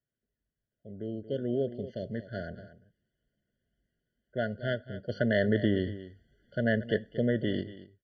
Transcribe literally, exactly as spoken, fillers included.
ผมดูก็รู้ว่าผมสอบไม่ผ่านกลางภาคผมก็คะแนนไม่ดีคะแนนเก็บก็ไม่ดี